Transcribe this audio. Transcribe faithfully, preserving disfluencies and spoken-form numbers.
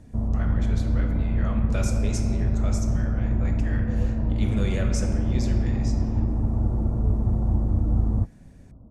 primary source of revenue. You're um, that's basically your customer, right? Like you're, even though you have a separate user base.